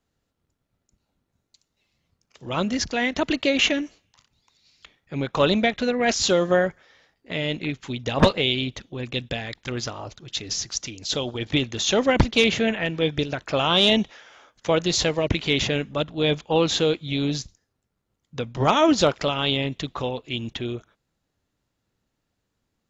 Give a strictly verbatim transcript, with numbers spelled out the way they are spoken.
Run this client application, and we're calling back to the REST server. And if we double eight, we'll get back the result, which is sixteen. So we've built the server application and we've built a client for this server application, but we've also used the browser client to call into